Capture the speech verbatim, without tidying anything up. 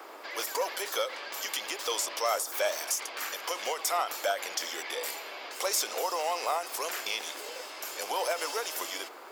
With Grow Pickup, you can get those supplies fast and put more time back into your day. Place an order online from anywhere, and we'll have it ready for you to